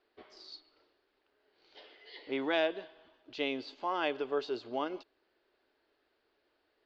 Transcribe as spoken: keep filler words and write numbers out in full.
We read James five, the verses one